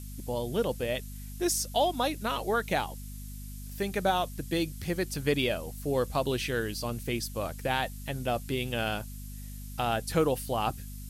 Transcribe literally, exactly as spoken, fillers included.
people a little bit, this all might not work out. Think about the big pivot to video for publishers on Facebook. That ended up being a, a total flop.